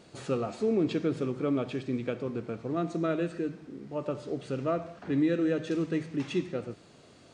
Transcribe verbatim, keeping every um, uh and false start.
să-l asum, începem să lucrăm la acești indicatori de performanță, mai ales că, poate ați observat, premierul i-a cerut explicit ca să